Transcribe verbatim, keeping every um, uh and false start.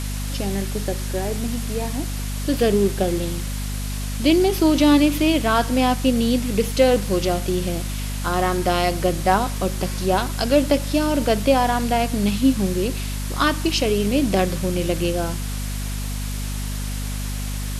Channel को subscribe नहीं किया है तो ज़रूर कर लें। दिन में सो जाने से रात में आपकी नींद डिस्टर्ब हो जाती है। आरामदायक गद्दा और तकिया, अगर तकिया और गद्दे आरामदायक नहीं होंगे तो आपके शरीर में दर्द होने लगेगा।